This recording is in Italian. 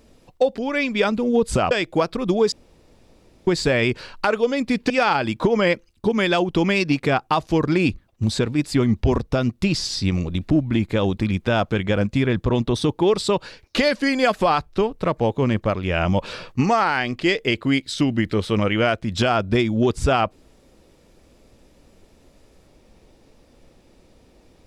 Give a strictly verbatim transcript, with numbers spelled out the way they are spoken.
oppure inviando un WhatsApp sei quattro due sei. Argomenti triviali come, come l'automedica a Forlì, un servizio importantissimo di pubblica utilità per garantire il pronto soccorso. Che fine ha fatto? Tra poco ne parliamo. Ma anche, e qui subito sono arrivati già dei WhatsApp,